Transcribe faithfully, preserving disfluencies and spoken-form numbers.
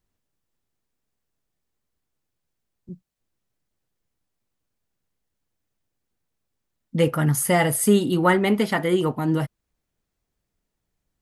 De conocer, sí, igualmente ya te digo, cuando